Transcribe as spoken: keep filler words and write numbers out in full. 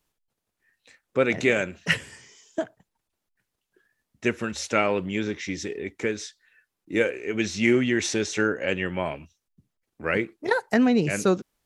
But again, different style of music. She's because yeah, it was you, your sister, and your mom, right? Yeah, and my niece. And, so